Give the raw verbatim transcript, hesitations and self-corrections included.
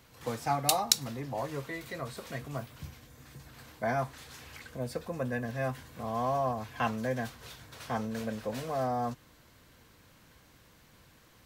Rồi sau đó mình đi bỏ vô cái cái nồi súp này của mình, phải không? Cái nồi súp của mình đây nè, thấy không? Đó, hành đây nè, hành mình cũng uh,